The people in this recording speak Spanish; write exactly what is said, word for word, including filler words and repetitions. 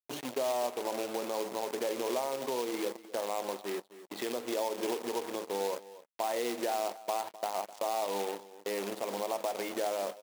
música, tomamos un buena, una botella de vino blanco y aquí charlamos y, y siempre así, oh, yo, yo cocino todo, paella, pasta, asado, eh, un salmón a la parrilla,